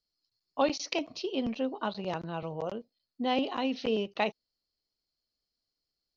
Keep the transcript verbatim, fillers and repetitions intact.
Oes gen ti unrhyw arian ar ôl, neu ai fe gaeth...